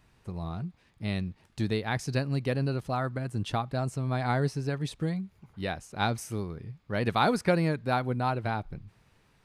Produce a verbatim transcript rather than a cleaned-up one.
the lawn. And do they accidentally get into the flower beds and chop down some of my irises every spring? Yes, absolutely. Right? If I was cutting it, that would not have happened.